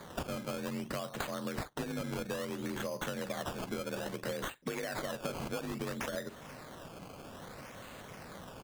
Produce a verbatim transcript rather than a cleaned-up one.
Uh, then you talk to farmers, give them the ability to use alternative options to other because we can ask a lot of folks, what do you do in practice?